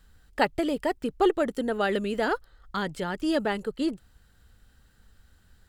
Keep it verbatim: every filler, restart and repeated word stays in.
కట్టలేక తిప్పలు పడుతున్న వాళ్ళ మీద ఆ జాతీయ బ్యాంకుకి